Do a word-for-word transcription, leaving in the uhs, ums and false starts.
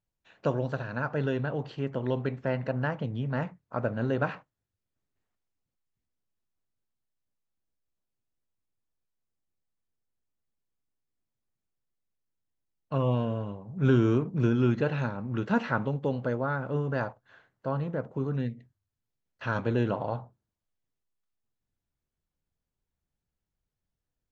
ตกลงสถานะไปเลยไหมโอเคตกลงเป็นแฟนกันนะอย่างนี้ไหมเอาแบบนั้นเลยปะเออหรือหรือหรือจะถามหรือถ้าถามตรงๆไปว่าเออแบบตอนนี้แบบคุยคนอื่นถามไปเลยเหรอ